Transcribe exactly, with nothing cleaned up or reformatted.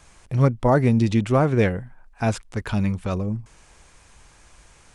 "And what bargain did you drive there?" asked the cunning fellow.